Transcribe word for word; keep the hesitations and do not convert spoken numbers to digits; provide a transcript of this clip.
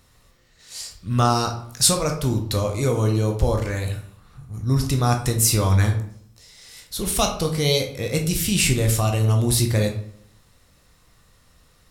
Ma soprattutto io voglio porre l'ultima attenzione sul fatto che è difficile fare una musica